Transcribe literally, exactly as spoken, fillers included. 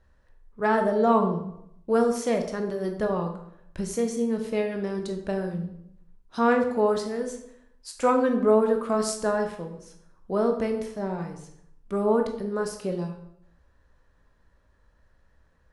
Rather long, well set under the dog, possessing a fair amount of bone. Hind quarters, strong and broad across stifles, well bent thighs, broad and muscular.